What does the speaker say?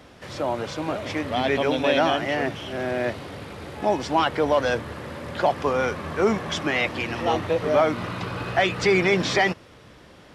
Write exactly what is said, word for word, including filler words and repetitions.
So there's so much should right be done with that, entrance. yeah. Uh, well, there's like a lot of copper hoops making and what, about eighteen inch cent.